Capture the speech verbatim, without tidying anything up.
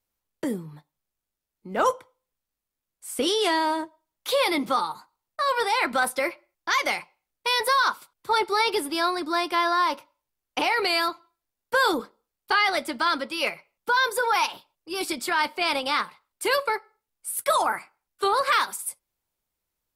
Boom. Nope. See ya. Cannonball. Over there, Buster. Hi there. Hands off. Point blank is the only blank I like. Airmail. Boo. Violet to Bombardier. Bombs away. You should try fanning out. Twofer. Score. Full house.